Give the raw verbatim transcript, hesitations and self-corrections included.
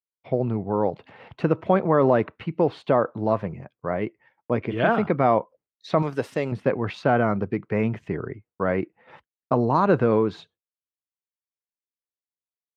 whole new world to the point where like people start loving it, right? Like if you Yeah. think about some of the things that were said on The Big Bang Theory, right? A lot of those